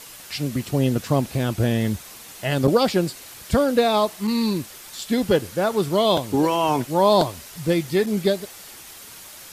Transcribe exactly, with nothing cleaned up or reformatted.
between the Trump campaign and the Russians. Turned out, mm, stupid. That was wrong. Wrong. Wrong. They didn't get...